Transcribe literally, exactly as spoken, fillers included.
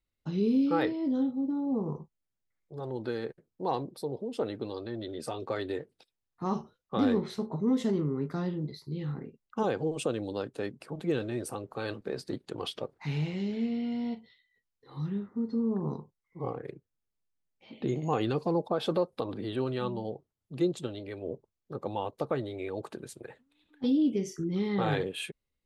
あ、はい。ええ、なるほど。なので、まあ、その本社に行くのは年にに、さんかいで、あ、でも、はい。そっか、本社にも行かれるんですね、やはり。はい。本社にも大体、基本的には年にさんかいのペースで行ってました。へえ、なるほど。はい。へで、まあ、え、田舎の会社だったので、非常にうん、あの、現地の人間も、なんかまあ、あったかい人間が多くてですね。いいですね。はい。